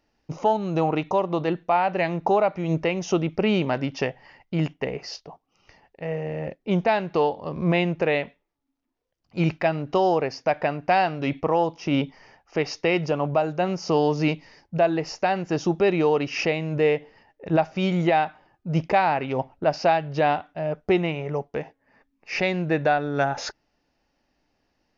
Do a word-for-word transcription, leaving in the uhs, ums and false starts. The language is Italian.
infonde un ricordo del padre ancora più intenso di prima, dice il testo. Eh, intanto, mentre il cantore sta cantando, i proci festeggiano baldanzosi, dalle stanze superiori scende la figlia di Cario, la saggia eh, Penelope, scende dalla